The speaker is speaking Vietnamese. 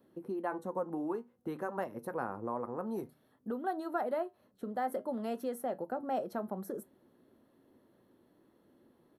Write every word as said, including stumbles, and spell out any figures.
Khi đang cho con bú ấy, thì các mẹ chắc là lo lắng lắm nhỉ? Đúng là như vậy đấy. Chúng ta sẽ cùng nghe chia sẻ của các mẹ trong phóng sự.